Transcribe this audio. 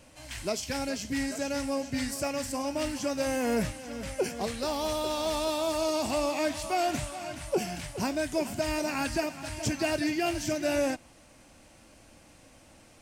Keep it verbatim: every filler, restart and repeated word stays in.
لشکرش بی زرم و بی سر و سامان شده. الله اکبر. همه گفتن عجب چه جریان شده.